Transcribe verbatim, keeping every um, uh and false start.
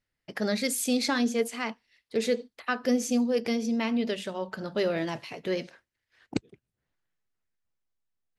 可能是新上一些菜，就是它更新会更新 menu 的时候，可能会有人来排队吧。